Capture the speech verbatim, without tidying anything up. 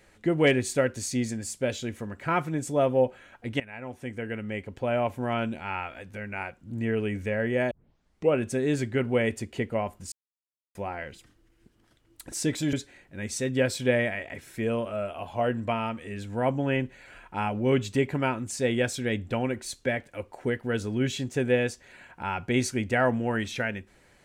Good way to start the season, especially from a confidence level. Again, I don't think they're going to make a playoff run. Uh, they're not nearly there yet. But it's a, it is a good way to kick off the Flyers. Sixers, and I said yesterday, I, I feel a, a Harden-bomb is rumbling. Uh, Woj did come out and say yesterday, don't expect a quick resolution to this. Uh, basically, Daryl Morey is trying to